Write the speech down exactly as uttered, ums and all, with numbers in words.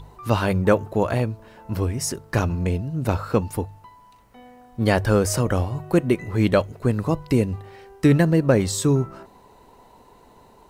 và hành động của em với sự cảm mến và khâm phục. Nhà thờ sau đó quyết định huy động quyên góp tiền từ năm mươi bảy xu